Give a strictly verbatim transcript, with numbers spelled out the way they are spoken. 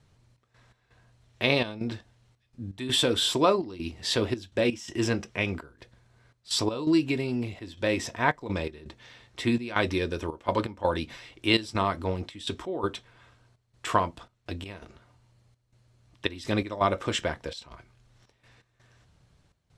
and do so slowly so his base isn't angered. Slowly getting his base acclimated to the idea that the Republican Party is not going to support Trump again, that he's going to get a lot of pushback this time.